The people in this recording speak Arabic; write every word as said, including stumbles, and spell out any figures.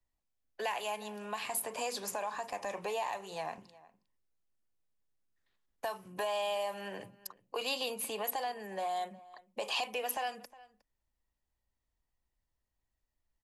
لا يعني ما حسيتهاش بصراحة كتربية قوي يعني. طب آم، قوليلي انتي مثلا، آم، بتحبي مثلا